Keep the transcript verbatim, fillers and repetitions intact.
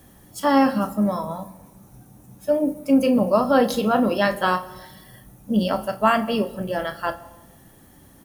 ใช่ค่ะคุณหมอซึ่งจริงๆหนูก็เคยคิดว่าหนูอยากจะหนีออกจากบ้านไปอยู่คนเดียวนะคะ